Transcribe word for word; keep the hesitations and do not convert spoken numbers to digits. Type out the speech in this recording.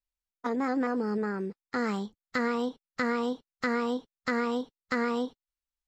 Um um um um um I I I I I I I